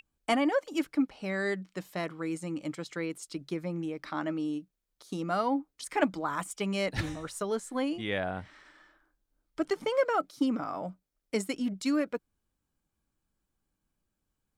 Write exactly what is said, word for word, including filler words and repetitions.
And I know that you've compared the Fed raising interest rates to giving the economy chemo, just kind of blasting it mercilessly. Yeah. But the thing about chemo is that you do it because